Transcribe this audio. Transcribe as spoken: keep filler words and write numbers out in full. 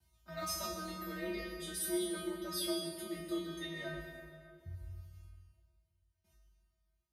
À l'instar de mes collègues, je souligne l'augmentation de tous les taux de T V A.